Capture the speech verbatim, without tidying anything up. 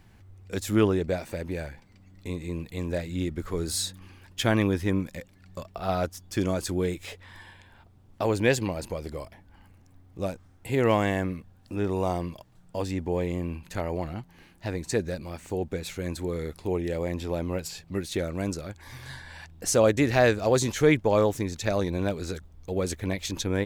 it's really about Fabio in, in, in that year, because training with him uh, two nights a week, I was mesmerised by the guy. Like, here I am, little um, Aussie boy in Tarrawanna. Having said that, my four best friends were Claudio, Angelo, Maurizio, Maurizio and Renzo. So I did have, I was intrigued by all things Italian, and that was a, always a connection to me.